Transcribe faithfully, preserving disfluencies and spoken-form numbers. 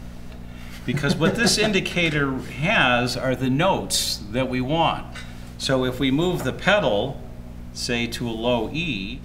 Because what this indicator has are the notes that we want. So if we move the pedal, say to a low E,